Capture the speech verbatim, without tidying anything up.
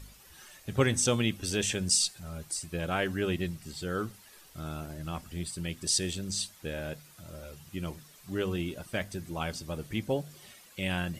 and put in so many positions uh, to, that I really didn't deserve, uh, and opportunities to make decisions that uh, you know really affected the lives of other people. And